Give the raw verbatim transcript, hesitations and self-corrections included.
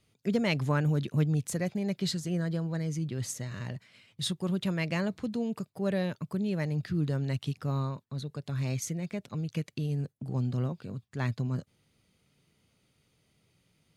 ugye megvan, hogy, hogy mit szeretnének, és az én agyamban ez így összeáll. És akkor, hogyha megállapodunk, akkor, akkor nyilván én küldöm nekik a, azokat a helyszíneket, amiket én gondolok. Ott látom a